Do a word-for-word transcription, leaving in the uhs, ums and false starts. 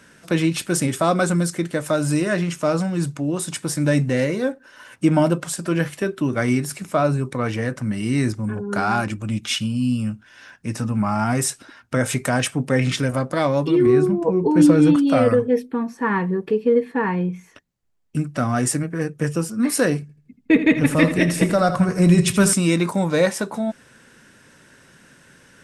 Pra gente, tipo assim, ele fala mais ou menos o que ele quer fazer, a gente faz um esboço, tipo assim, da ideia e manda pro setor de arquitetura. Aí eles que fazem o projeto mesmo, no Hum. C A D, bonitinho e tudo mais, pra ficar, tipo, pra gente levar pra obra E mesmo, o, pro o pessoal engenheiro executar. responsável, o que que ele faz? Então, aí você me per- perguntou, assim, não sei. Eu falo que ele fica lá, com- ele, tipo assim, ele conversa com